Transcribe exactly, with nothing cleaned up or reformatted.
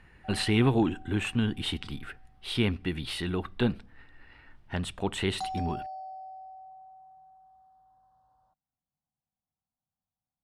Severud løsnede i sit liv. Kjempeviselotten. Hans protest imod